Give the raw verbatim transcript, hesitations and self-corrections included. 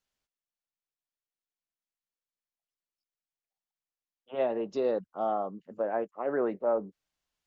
Yeah, they did. Um, but I, I really dug.